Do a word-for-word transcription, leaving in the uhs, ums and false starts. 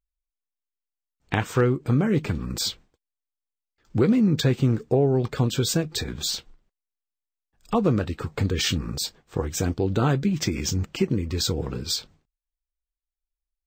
Afro-Americans. Women taking oral contraceptives. Other medical conditions, for example diabetes and kidney disorders.